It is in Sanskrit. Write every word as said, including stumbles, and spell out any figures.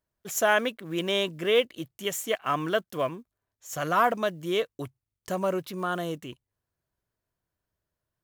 बाल्सामिक् विनेग्रेट् इत्यस्य आम्लत्वं सलाड् मध्ये उत्तमरुचिम् आनयति।